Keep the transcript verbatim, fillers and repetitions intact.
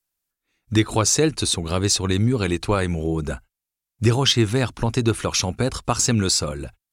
Des croix celtes sont gravées sur les murs et les toits émeraudes. Des rochers verts plantés de fleurs champêtres parsèment le sol,